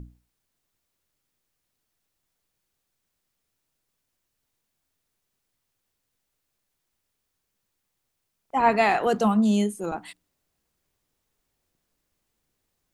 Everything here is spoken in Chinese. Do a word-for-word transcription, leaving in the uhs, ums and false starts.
大概我懂你意思了。